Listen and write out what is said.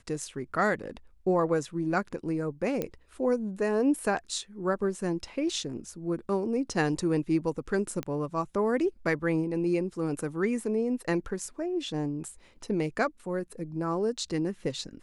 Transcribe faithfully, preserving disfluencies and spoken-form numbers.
disregarded or was reluctantly obeyed, for then such representations would only tend to enfeeble the principle of authority by bringing in the influence of reasonings and persuasions to make up for its acknowledged inefficiency.